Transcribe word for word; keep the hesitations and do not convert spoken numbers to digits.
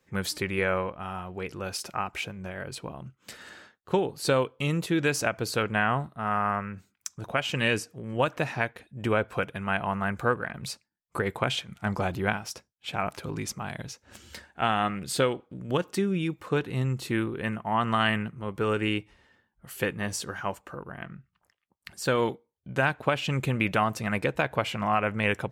Move Studio uh, waitlist option there as well. Cool. So into this episode now, um, the question is, what the heck do I put in my online programs? Great question. I'm glad you asked. Shout out to Elise Myers. Um, so what do you put into an online mobility or fitness or health program? So that question can be daunting, and I get that question a lot. I've made a couple